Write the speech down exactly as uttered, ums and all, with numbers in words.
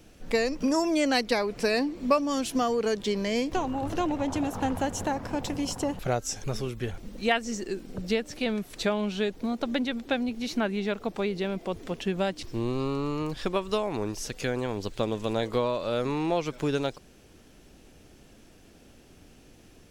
U mnie na działce, bo mąż ma urodziny. W domu, w domu będziemy spędzać, tak, oczywiście. W pracy, na służbie. Ja z dzieckiem w ciąży, no to będziemy pewnie gdzieś nad jeziorko, pojedziemy podpoczywać. Hmm, chyba w domu, nic takiego nie mam zaplanowanego. E, może pójdę na